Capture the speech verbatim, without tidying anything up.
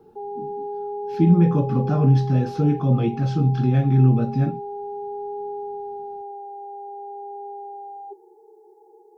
Filmeko protagonista ezohiko maitasun triangelu batean